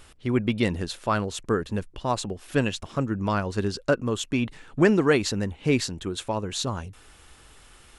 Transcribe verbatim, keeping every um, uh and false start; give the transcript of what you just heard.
He would begin his final spurt and, if possible, finish the hundred miles at his utmost speed, win the race, and then hasten to his father's side.